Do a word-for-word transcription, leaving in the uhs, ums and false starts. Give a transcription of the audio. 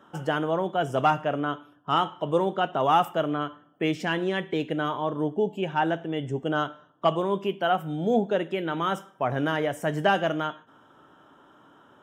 जानवरों का ज़बाह करना, हाँ, कब्रों का तवाफ़ करना, पेशानियाँ टेकना और रुकू की हालत में झुकना, कब्रों की तरफ मुंह करके नमाज पढ़ना या सजदा करना,